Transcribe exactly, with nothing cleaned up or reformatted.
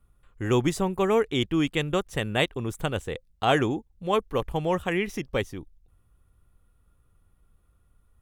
ৰবি শংকৰৰ এইটো উইকেণ্ডত চেন্নাইত অনুষ্ঠান আছে আৰু মই প্ৰথমৰ শাৰীৰ ছীট পাইছোঁ!